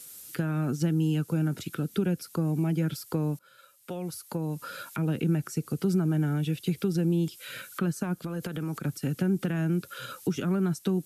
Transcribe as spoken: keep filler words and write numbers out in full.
zemí, jako je například Turecko, Maďarsko, Polsko, ale i Mexiko. To znamená, že v těchto zemích klesá kvalita demokracie. Ten trend už ale nastoupil